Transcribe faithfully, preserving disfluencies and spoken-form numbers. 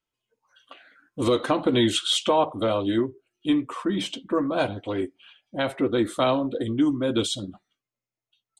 The company's stock value increased dramatically after they found a new medicine.